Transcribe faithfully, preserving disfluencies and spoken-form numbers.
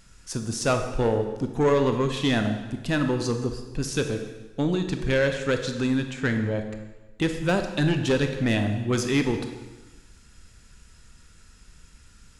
to the South Pole, the coral of Oceania, the cannibals of the Pacific, only to perish wretchedly in a train wreck. If that energetic man was able to